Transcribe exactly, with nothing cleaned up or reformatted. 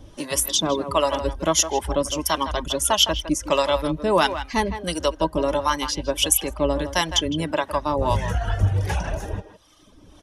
i wystrzały kolorowych proszków. Rozrzucano także saszetki z kolorowym pyłem. Chętnych do pokolorowania się we wszystkie kolory tęczy nie brakowało.